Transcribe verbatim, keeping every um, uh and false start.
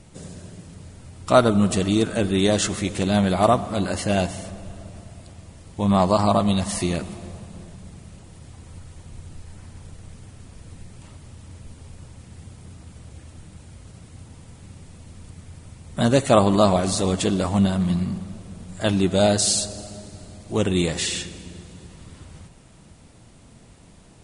قال ابن جرير: الرياش في كلام العرب الأثاث وما ظهر من الثياب. ما ذكره الله عز وجل هنا من اللباس والرياش